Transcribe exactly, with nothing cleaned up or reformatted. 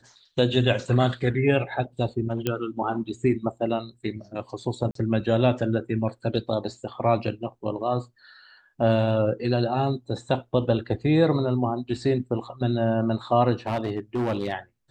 تجد اعتماد كبير حتى في مجال المهندسين مثلا، في خصوصا في المجالات التي مرتبطة باستخراج النفط والغاز. آه، إلى الآن تستقطب الكثير من المهندسين في الخ- من من خارج هذه الدول يعني.